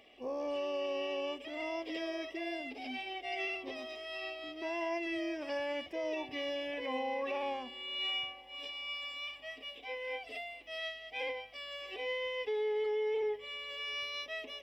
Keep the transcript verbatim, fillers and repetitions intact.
Ô grand Dieu que ma lurette au guélon là.